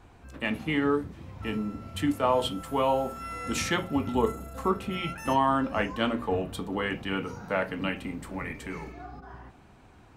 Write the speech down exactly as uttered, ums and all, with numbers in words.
And here in two thousand twelve, the ship would look pretty darn identical to the way it did back in nineteen twenty-two.